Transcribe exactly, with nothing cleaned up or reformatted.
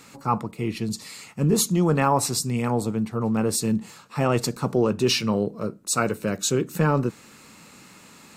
complications. And this new analysis in the Annals of Internal Medicine highlights a couple additional uh, side effects. So it found that